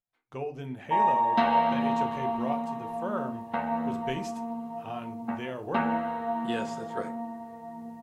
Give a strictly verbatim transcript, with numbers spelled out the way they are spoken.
golden halo that H O K brought to the firm was based on their work. Yes, that's right.